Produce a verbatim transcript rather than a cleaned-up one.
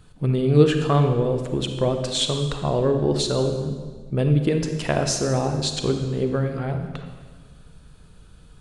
When the English Commonwealth was brought to some tolerable settlement, men began to cast their eyes toward the neighboring island.